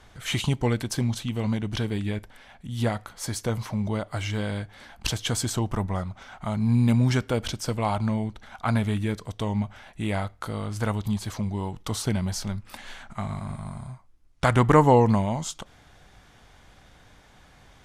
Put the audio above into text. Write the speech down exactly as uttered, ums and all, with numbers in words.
Všichni politici musí velmi dobře vědět, jak systém funguje a že přesčasy jsou problém. Nemůžete přece vládnout a nevědět o tom, jak zdravotníci fungují. To si nemyslím. Ta dobrovolnost